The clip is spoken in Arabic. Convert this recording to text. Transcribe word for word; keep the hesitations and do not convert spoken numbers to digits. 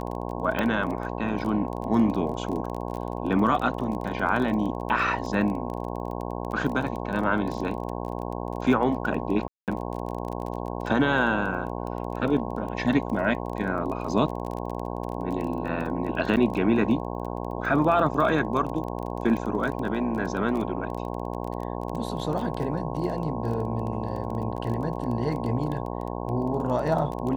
وأنا محتاج منذ عصور لامرأة تجعلني أحزن. واخد بالك الكلام عامل إزاي؟ في عمق قد إيه؟ فأنا حابب أشارك معاك لحظات من من الأغاني الجميلة دي، وحابب أعرف رأيك برضو في الفروقات ما بين زمان ودلوقتي. بص، بصراحة الكلمات دي يعني ب- من من الكلمات اللي هي الجميلة والرائعة